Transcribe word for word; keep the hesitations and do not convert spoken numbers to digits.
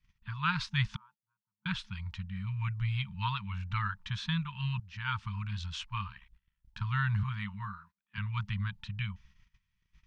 At last they thought the best thing to do would be, while it was dark, to send old Jaff out as a spy, to learn who they were and what they meant to do.